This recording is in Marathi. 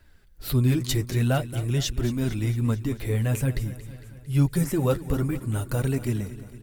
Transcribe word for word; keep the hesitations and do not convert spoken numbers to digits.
सुनील छेत्रीला इंग्लिश प्रीमियर लीगमध्ये खेळण्यासाठी यूकेचे वर्क परमिट नाकारले गेले.